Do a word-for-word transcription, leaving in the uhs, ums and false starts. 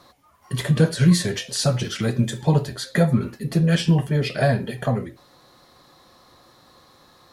It conducts research in subjects relating to politics, government, international affairs and economy.